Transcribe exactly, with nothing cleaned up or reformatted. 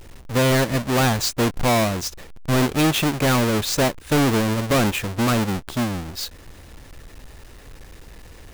There at last they paused, where an ancient gaoler sat fingering a bunch of mighty keys.